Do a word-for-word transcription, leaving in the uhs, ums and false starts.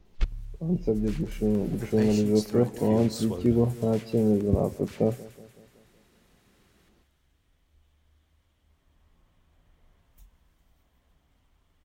Bansabye gushunguriza Prof hanze y'ikigo nta cyemezo nafata.